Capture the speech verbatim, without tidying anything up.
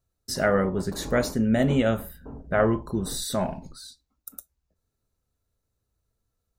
This era was expressed in many of Baruch's songs.